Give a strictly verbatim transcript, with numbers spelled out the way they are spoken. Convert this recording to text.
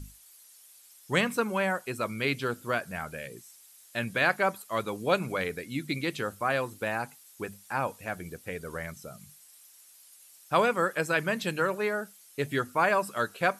Ransomware is a major threat nowadays, and backups are the one way that you can get your files back without having to pay the ransom. However, as I mentioned earlier, if your files are kept